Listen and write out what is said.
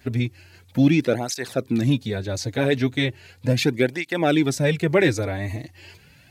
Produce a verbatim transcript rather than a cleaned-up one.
भी पूरी तरह से ख़त्म नहीं किया जा सका है, जो कि दहशतगर्दी के माली वसाइल के बड़े ज़राए हैं।